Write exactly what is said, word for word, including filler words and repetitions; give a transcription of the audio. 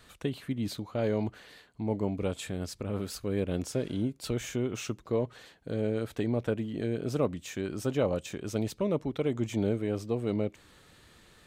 w tej chwili słuchają, mogą brać sprawy w swoje ręce i coś szybko w tej materii zrobić, zadziałać. Za niespełna półtorej godziny wyjazdowy mecz